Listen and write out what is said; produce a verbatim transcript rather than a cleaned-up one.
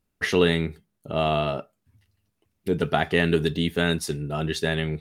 marshaling uh, the, the back end of the defense and understanding